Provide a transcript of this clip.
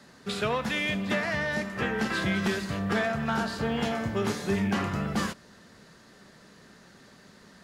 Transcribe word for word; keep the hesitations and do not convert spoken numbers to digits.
So dejected, she just grabbed my sympathy.